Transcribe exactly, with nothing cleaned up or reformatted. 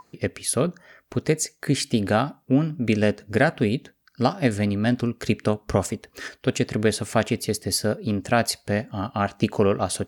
episod, puteți câștiga un bilet gratuit la evenimentul Crypto Profit. Tot ce trebuie să faceți este să intrați pe articolul asociat